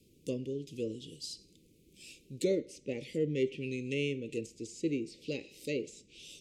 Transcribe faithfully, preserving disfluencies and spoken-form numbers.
bumbled villagers. Goats bat her matronly name against the city's flat face,